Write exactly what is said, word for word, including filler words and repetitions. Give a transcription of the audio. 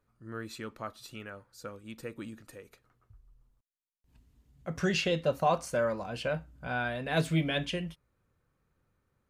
Mauricio Pochettino. So you take what you can take. Appreciate the thoughts there, Elijah. Uh, and as we mentioned,